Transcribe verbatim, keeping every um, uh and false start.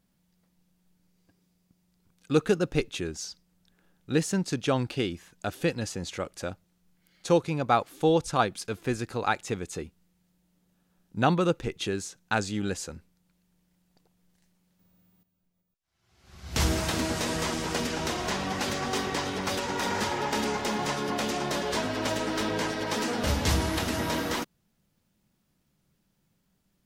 Look at the pictures. Listen to John Keith, a fitness instructor, talking about four types of physical activity. Number the pictures as you listen.